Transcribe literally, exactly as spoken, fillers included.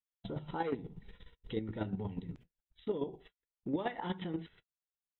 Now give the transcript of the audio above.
a high chemical bonding. So why atoms